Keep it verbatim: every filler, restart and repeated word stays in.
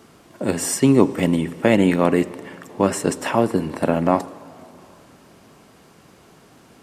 A single penny Fanny got it was a thousand that are not.